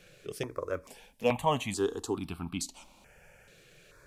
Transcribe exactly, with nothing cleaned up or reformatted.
you'll think about them. But ontology is a, a totally different beast.